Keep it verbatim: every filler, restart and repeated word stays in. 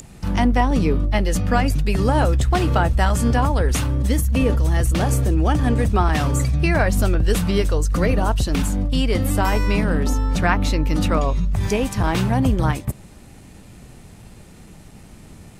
and value, and is priced below twenty-five thousand dollars. This vehicle has less than one hundred miles. Here are some of this vehicle's great options: heated side mirrors, traction control, daytime running lights,